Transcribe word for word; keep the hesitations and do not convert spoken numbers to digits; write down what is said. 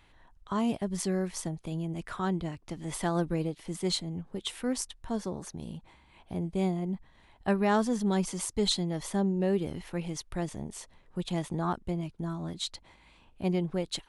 I observe something in the conduct of the celebrated physician which first puzzles me, and then arouses my suspicion of some motive for his presence which has not been acknowledged, and in which